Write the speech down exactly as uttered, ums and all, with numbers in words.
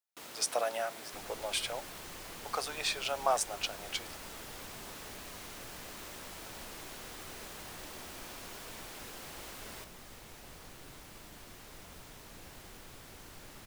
ze staraniami, z niepłodnością, okazuje się, że ma znaczenie, czyli